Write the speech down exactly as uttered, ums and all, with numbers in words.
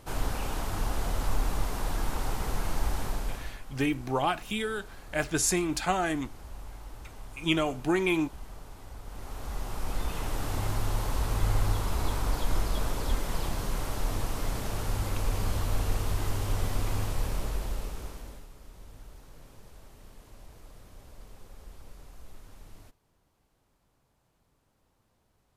they brought here at the same time, you know, bringing